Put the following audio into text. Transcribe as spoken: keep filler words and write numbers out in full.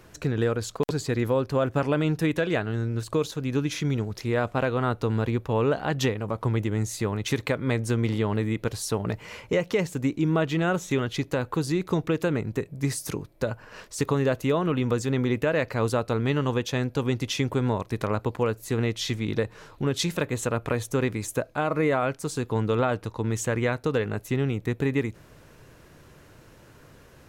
che nelle ore scorse si è rivolto al Parlamento italiano nello scorso di dodici minuti e ha paragonato Mariupol a Genova come dimensioni, circa mezzo milione di persone, e ha chiesto di immaginarsi una città così completamente distrutta. Secondo i dati ONU, l'invasione militare ha causato almeno novecentoventicinque morti tra la popolazione civile, una cifra che sarà presto rivista al rialzo secondo l'Alto Commissariato delle Nazioni Unite per i diritti